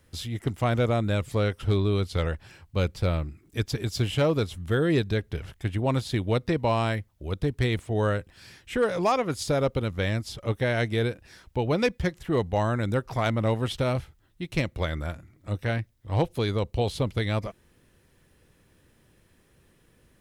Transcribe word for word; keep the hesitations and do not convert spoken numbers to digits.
You can find it on Netflix, Hulu, et cetera. But um, it's it's a show that's very addictive because you want to see what they buy, what they pay for it. Sure, a lot of it's set up in advance. Okay, I get it. But when they pick through a barn and they're climbing over stuff, you can't plan that. Okay, hopefully they'll pull something out.